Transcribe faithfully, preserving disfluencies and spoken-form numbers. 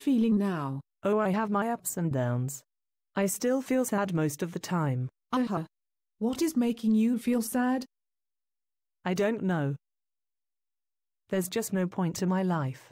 feeling now? Oh, I have my ups and downs. I still feel sad most of the time. Uh-huh. What is making you feel sad? I don't know. There's just no point to my life.